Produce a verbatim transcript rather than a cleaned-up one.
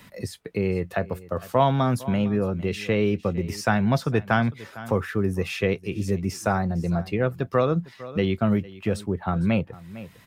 a type of performance, maybe, or the shape or the design. Most of the time, for sure, is the shape, is the design and the material of the product that you can reach just with handmade.